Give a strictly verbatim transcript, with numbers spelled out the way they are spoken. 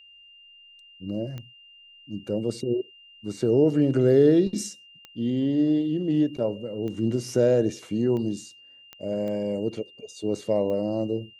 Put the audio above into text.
né? Então você, você ouve inglês e imita, ouvindo séries, filmes, é, outras pessoas falando.